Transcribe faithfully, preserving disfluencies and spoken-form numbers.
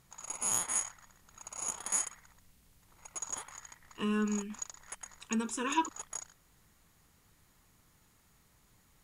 أم، انا بصراحة